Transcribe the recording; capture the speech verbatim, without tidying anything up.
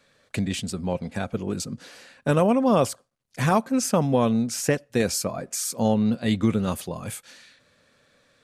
conditions of modern capitalism. And I want to ask, how can someone set their sights on a good enough life?